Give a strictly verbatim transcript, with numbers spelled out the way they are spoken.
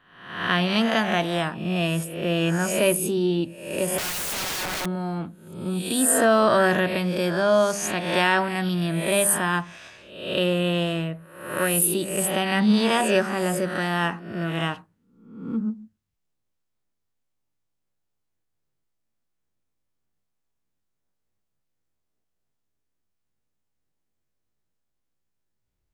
A mí me encantaría, este, no sé si es como un piso o de repente dos, o sea, ya una mini empresa, eh, pues sí, está en las miras y ojalá se pueda lograr.